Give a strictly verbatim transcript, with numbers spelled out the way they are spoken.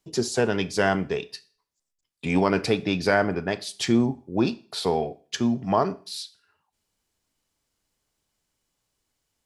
to set an exam date. Do you want to take the exam in the next two weeks or two months?